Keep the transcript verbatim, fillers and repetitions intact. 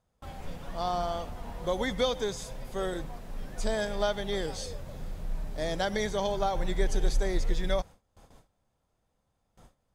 Uh, but we've built this for ten, eleven years. And that means a whole lot when you get to the stage, because you know